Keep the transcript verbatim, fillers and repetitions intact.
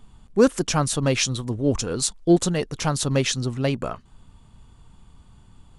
With the transformations of the waters, alternate the transformations of labour.